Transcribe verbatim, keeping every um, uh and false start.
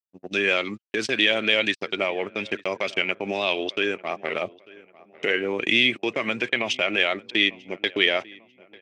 El mundo ideal, que sería legalizar el aborto en ciertas ocasiones como de abuso y demás, ¿verdad? Pero, y justamente que no sea legal si no te cuidas.